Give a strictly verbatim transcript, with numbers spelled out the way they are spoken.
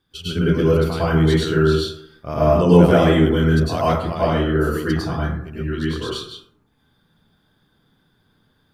manipulative time wasters, uh, low-value women to occupy your free time and your resources.